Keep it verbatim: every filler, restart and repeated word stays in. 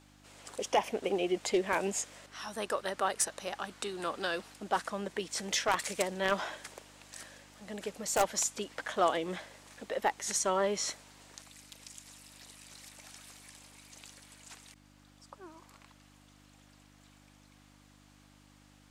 which definitely needed two hands. How they got their bikes up here, I do not know. I'm back on the beaten track again now. I'm going to give myself a steep climb, a bit of exercise. Squirrel.